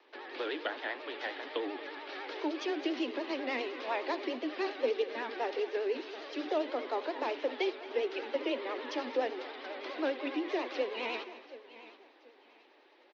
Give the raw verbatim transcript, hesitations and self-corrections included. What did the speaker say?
Với bản án mười hai tháng tù. Cũng trong chương trình phát thanh này, ngoài các tin tức khác về Việt Nam và thế giới, chúng tôi còn có các bài phân tích về những vấn đề nóng trong tuần. Mời quý thính giả chờ nghe.